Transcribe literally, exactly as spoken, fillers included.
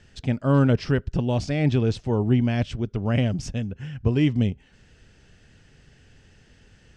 can earn a trip to Los Angeles for a rematch with the Rams. And believe me,